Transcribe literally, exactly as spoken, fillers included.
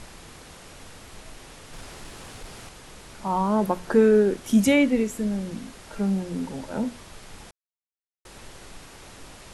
아, 막 그 디제이들이 쓰는 그런 건가요?